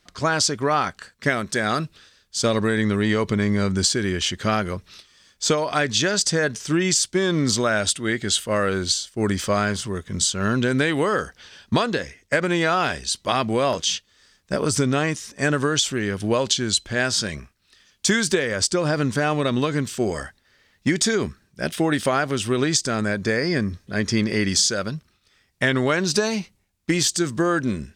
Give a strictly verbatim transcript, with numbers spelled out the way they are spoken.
classic rock countdown, celebrating the reopening of the city of Chicago. So I just had three spins last week as far as forty-fives were concerned, and they were. Monday, Ebony Eyes, Bob Welch. That was the ninth anniversary of Welch's passing. Tuesday, I still haven't found what I'm looking for. U two, that forty-five was released on that day in nineteen eighty-seven. And Wednesday, Beast of Burden.